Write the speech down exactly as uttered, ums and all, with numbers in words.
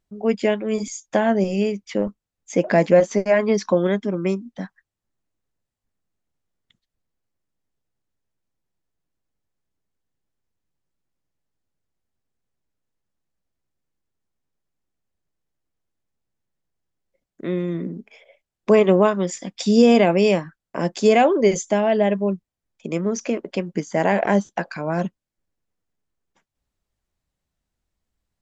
Hongo ya no está, de hecho, se cayó hace años con una tormenta. Mm, bueno, vamos, aquí era, vea, aquí era donde estaba el árbol. Tenemos que, que empezar a, a, a cavar.